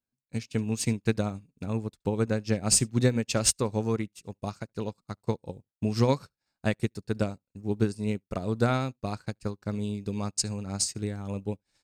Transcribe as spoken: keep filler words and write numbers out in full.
ešte musím teda na úvod povedať, že asi budeme často hovoriť o páchateľoch ako o mužoch, aj keď to teda vôbec nie je pravda. Páchateľkami domáceho násilia alebo